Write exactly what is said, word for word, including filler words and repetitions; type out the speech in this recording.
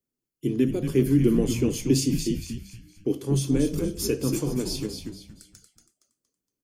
Il n'est pas prévu de mention spécifique pour transmettre cette information.